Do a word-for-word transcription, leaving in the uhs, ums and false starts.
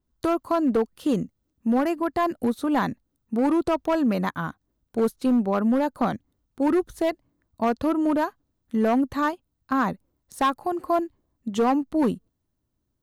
ᱩᱛᱛᱚᱨ ᱠᱷᱚᱱ ᱫᱚᱠᱷᱤᱱ ᱢᱚᱬᱮ ᱜᱚᱴᱟᱝ ᱩᱥᱩᱞᱟᱱ ᱵᱩᱨᱩᱛᱚᱯᱚᱞ ᱢᱮᱱᱟᱜᱼᱟ, ᱯᱚᱪᱷᱤᱢ ᱵᱚᱲᱢᱩᱨᱟ ᱠᱷᱚᱱ ᱯᱩᱨᱩᱵ ᱥᱮᱫ ᱚᱛᱷᱚᱨᱢᱩᱨᱟ, ᱞᱚᱝᱛᱷᱟᱭ ᱟᱨ ᱥᱟᱠᱷᱚᱱ ᱠᱷᱚᱱ ᱡᱚᱢᱯᱩᱭ᱾